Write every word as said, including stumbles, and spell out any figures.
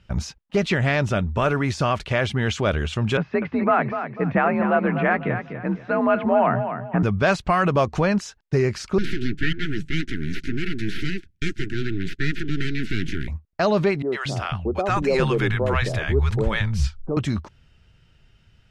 Get your hands on buttery soft cashmere sweaters from just sixty bucks, Italian leather jackets, and so much more. And the best part about Quince, they exclusively partner with factories committed to safe, ethical, and responsible manufacturing. Elevate your style without the elevated price tag with Quince. Go to